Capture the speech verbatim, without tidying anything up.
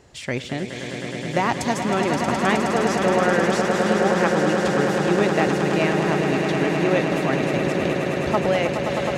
That testimony was behind closed doors. He will have a week to review it. That is, McGahn will have a week to review it before anything is made public.